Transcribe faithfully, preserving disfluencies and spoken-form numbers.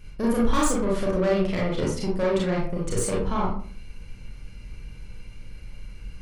It was impossible for the wedding carriages to go directly to Saint Paul.